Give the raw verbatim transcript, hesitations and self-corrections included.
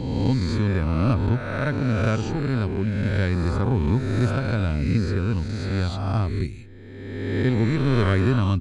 Para comentar sobre la política en desarrollo, destaca la agencia de noticias A P. El gobierno de Biden ha